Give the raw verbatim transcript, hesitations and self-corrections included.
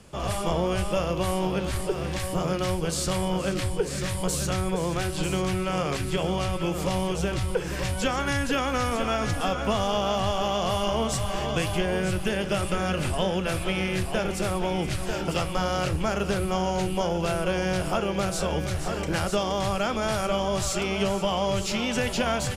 انا وسائل مستم و مجنونم یا ابو فاضل جان جانانم عباس به گرد قمر عالمی در تمام قمر مرد نامآور هر مساف ندارم عراسی و با چیز کس